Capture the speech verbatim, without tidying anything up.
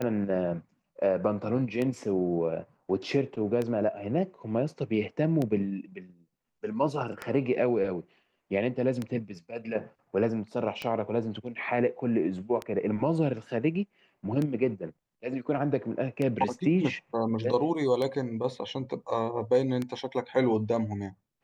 مثلا بنطلون جينز و... وتيشيرت وجزمه، لا هناك هم يا اسطى بيهتموا بال... بال... بالمظهر الخارجي قوي قوي. يعني انت لازم تلبس بدله، ولازم تسرح شعرك، ولازم تكون حالق كل اسبوع كده. المظهر الخارجي مهم جدا، لازم يكون عندك من الاخر كده أكيد برستيج. مش مش ضروري، ولكن بس عشان تبقى باين إن أنت شكلك حلو قدامهم يعني.